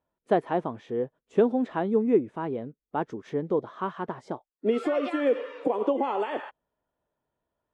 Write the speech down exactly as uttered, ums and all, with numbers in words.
在采访时，全红婵用粤语发言，把主持人逗得哈哈大笑。你说一句广东话来。